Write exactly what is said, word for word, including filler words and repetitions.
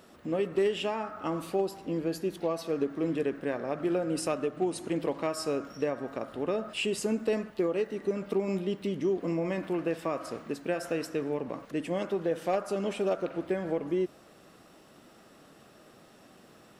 Noi deja am fost investiți cu astfel de plângere prealabilă, ni s-a depus printr-o casă de avocatură și suntem teoretic într-un litigiu în momentul de față. Despre asta este vorba. Deci în momentul de față nu știu dacă putem vorbi